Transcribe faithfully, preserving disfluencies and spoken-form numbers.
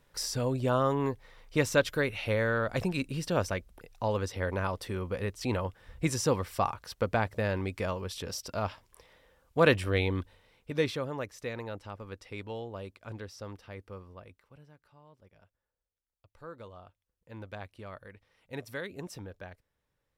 so young. He has such great hair. I think he, he still has like all of his hair now too, but it's, you know, he's a silver fox. But back then, Miguel was just, uh, what a dream. He, they show him like standing on top of a table, like under some type of like, what is that called? Like a, a pergola in the backyard. And it's very intimate back